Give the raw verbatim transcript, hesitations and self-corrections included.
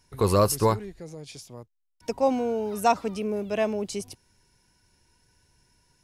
козацтва. В такому заході ми беремо участь